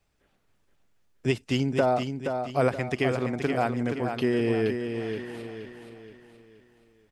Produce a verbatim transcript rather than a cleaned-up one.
distinta, distinta a la gente que ve solamente el anime, porque